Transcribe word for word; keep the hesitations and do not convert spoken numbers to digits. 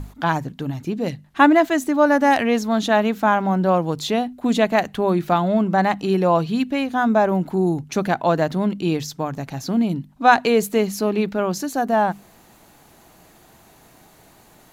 قدردونەتی be. Hamina festivalda Rizvan Shahri farmandar votche kuchaka toifaun bana ilahi peygamberun ku choka adatun irs bardakasunin va istihsali prosesada